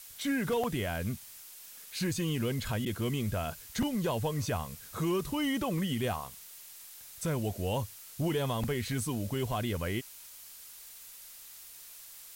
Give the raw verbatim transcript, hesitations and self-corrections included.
制高点是新一轮产业革命的重要方向和推动力量。在我国，物联网被“十四五”规划列为